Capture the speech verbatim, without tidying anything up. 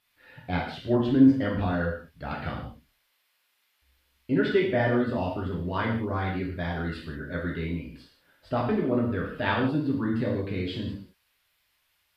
at sportsmans empire dot com. Interstate Batteries offers a wide variety of batteries for your everyday needs. Stop into one of their thousands of retail locations